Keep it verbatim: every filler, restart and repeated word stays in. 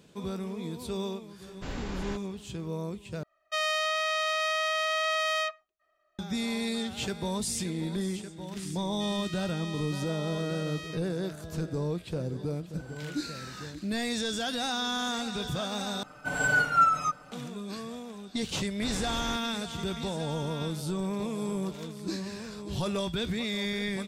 بروی تو شوا کردی که با سیلی مادرم رو زد اقتدا کردن نیزه زدن به پر یکی میزد به بازود حالا ببین